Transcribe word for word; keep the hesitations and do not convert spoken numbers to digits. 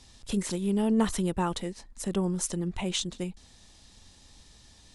"Kingsley, you know nothing about it," said Ormiston impatiently.